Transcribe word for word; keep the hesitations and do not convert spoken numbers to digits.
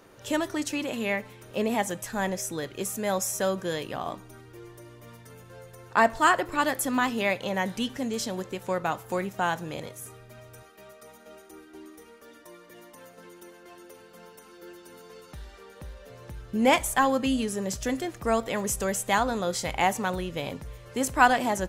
chemically treated hair, and it has a ton of slip. It smells so good, y'all. I applied the product to my hair and I deep conditioned with it for about forty-five minutes. Next, I will be using the Strengthen Growth and Restore Styling Lotion as my leave-in. This product has a